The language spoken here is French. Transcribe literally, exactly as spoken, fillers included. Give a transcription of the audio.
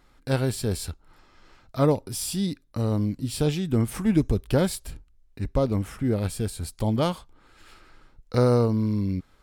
R S S. Alors, si euh, il s'agit d'un flux de podcast et pas d'un flux R S S standard, euh,